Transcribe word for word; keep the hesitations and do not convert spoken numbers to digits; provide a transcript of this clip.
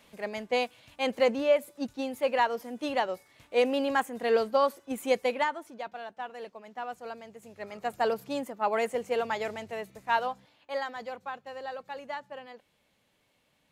incremente entre diez y quince grados centígrados, eh, mínimas entre los dos y siete grados, y ya para la tarde, le comentaba, solamente se incrementa hasta los quince, favorece el cielo mayormente despejado en la mayor parte de la localidad, pero en el